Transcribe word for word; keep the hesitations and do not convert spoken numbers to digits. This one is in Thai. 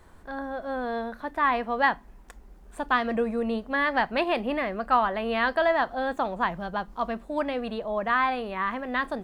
เออเออเข้าใจเพราะแบบสไตล์มันดูยูนิคมากแบบไม่เห็นที่ไหนมาก่อนอะไรเงี้ยก็เลยแบบเออสงสัยเผื่อแบบเอาไปพูดในวิดีโอได้อะไรเงี้ยให้มันน่าสน